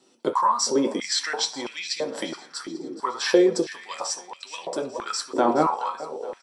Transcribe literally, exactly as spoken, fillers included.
Across Lethe stretched the Elysian field, where the shades of the blessed dwelt in bliss without alloy.